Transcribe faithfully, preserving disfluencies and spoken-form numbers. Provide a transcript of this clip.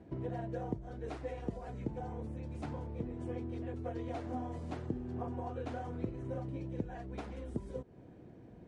And I don't understand why you gon' see me smoking and drinking in front of your home. I'm all alone, niggas don't kick it like we used to.